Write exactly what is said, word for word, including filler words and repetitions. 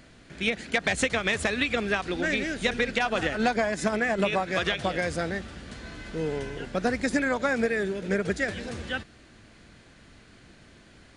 क्या पैसे कम है, सैलरी कम है आप लोगों की, या फिर क्या वजह है? अल्लाह का एहसान है, अल्लाह पाक का एहसान है। तो पता नहीं किसने रोका है, मेरे मेरे बच्चे